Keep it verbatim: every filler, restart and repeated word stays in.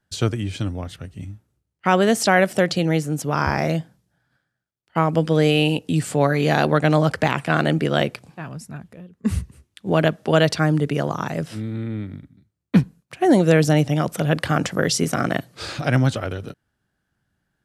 Show that you shouldn't have watched, Becky. Probably the start of thirteen Reasons Why. Probably Euphoria. We're going to look back on and be like, that was not good. What a what a time to be alive. Mm. I'm trying to think if there was anything else that had controversies on it. I didn't watch either of them.